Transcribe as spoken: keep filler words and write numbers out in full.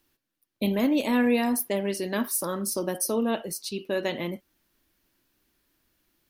In many areas there is enough sun so that solar is cheaper than anything.